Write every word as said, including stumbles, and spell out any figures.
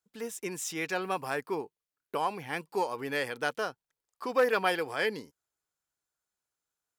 Place in सिएटलमा भएको Tom ह्याङ्कको अभिनय हेर्दा त खुबै रमाइलो भयो नि।